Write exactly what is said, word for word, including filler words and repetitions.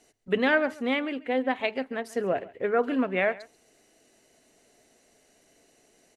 بنعرف نعمل كذا حاجة في نفس الوقت. الراجل ما بيعرفش